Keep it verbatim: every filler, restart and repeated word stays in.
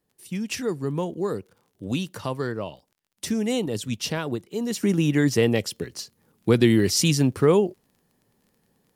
Future of remote work, we cover it all. Tune in as we chat with industry leaders and experts. Whether you're a seasoned pro